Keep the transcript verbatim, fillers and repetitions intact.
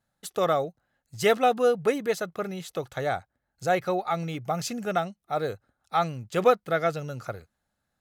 स्ट'रआव जेब्लाबो बै बेसादफोरनि स्टक थाया जायखौ आंनि बांसिन गोनां आरो आं जोबोद रागा जोंनो ओंखारो।